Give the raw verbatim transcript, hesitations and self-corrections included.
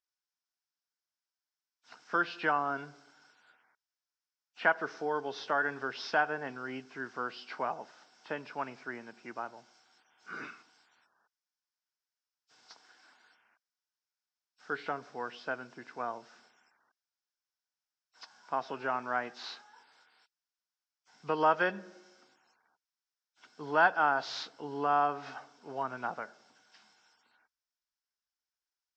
First John chapter four, we'll start in verse seven and read through verse twelve. ten twenty-three in the Pew Bible. First John four, seven through twelve. Apostle John writes, "Beloved, let us love one another.